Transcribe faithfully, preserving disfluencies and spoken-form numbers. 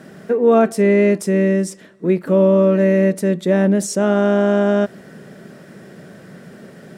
what it is, we call it a genocide.